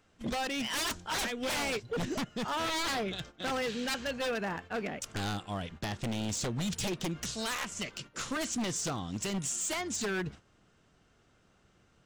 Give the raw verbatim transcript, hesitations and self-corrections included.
buddy. I will. All right. So it has nothing to do with that. Okay. Uh, all right, Bethany. So we've taken classic Christmas songs and censored